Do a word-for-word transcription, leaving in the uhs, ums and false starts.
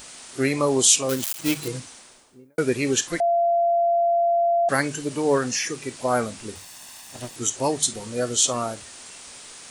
Grima was slow in speaking. We know that he was quick. Sprang to the door and shook it violently, but it was bolted on the other side.